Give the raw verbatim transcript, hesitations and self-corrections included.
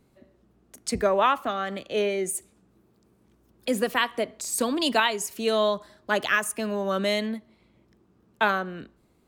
to go off on is is the fact that so many guys feel like asking a woman um,